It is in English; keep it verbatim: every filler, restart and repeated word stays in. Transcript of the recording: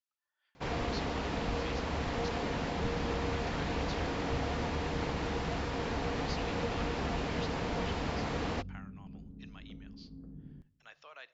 Paranormal in my emails, and I thought I'd